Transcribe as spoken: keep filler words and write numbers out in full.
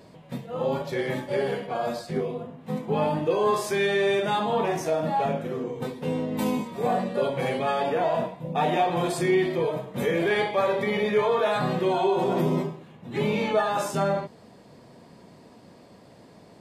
Noche de pasión, cuando se enamore en Santa Cruz. Cuando me vaya, ay amorcito, he de partir llorando. Viva Santa